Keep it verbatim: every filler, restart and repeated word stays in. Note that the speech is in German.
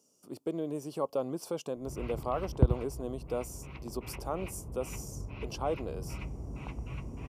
Ich bin mir nicht sicher, ob da ein Missverständnis in der Fragestellung ist, nämlich dass die Substanz das Entscheidende ist.